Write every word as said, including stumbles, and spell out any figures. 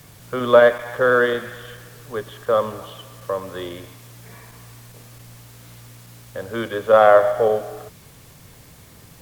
who lack courage which comes from thee, and who desire hope